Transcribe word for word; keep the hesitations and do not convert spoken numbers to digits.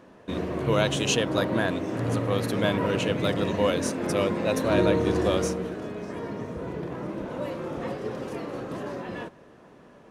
who are actually shaped like men, as opposed to men who are shaped like little boys. So that's why I like these clothes.